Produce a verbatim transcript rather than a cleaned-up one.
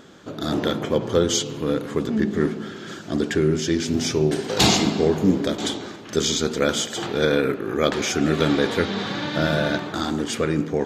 and a clubhouse for the people and the tourist season, so it's important that this is addressed uh, rather sooner than later, uh, and it's very important